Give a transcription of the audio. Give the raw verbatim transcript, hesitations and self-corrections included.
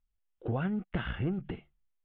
¿Cuánta gente?